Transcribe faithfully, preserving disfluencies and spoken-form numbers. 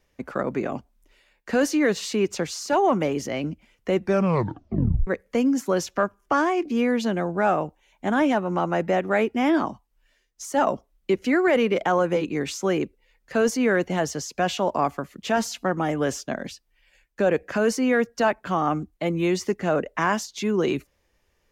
microbial. Cozy Earth sheets are so amazing. They've been on Things list for five years in a row, and I have them on my bed right now. So if you're ready to elevate your sleep, Cozy Earth has a special offer for just for my listeners. Go to cozy earth dot com and use the code AskJulie